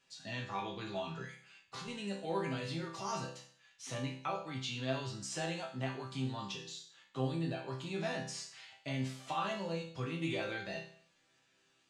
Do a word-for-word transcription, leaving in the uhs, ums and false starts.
and probably laundry, cleaning and organizing your closet, sending outreach emails and setting up networking lunches, going to networking events, and finally putting together that